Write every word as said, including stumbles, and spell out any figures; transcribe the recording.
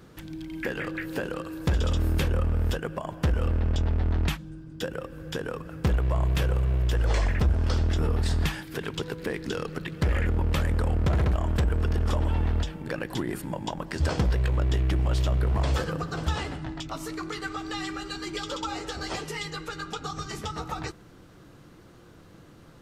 Fed up, fed up, fed up, fed up, fed up, I'm fed up. Fed up, fed up, fed up, I'm fed up, fed up, I'm fed up with the drugs. Fed up with the fake love, but the gun in my brain gon' bang. I'm fed up with the drama. Gotta grieve for my mama, cause I don't think I'ma live too much longer. I'm fed up with the pain. I'm sick of reading my name and any other way that I continue to fed up with all of these motherfuckers.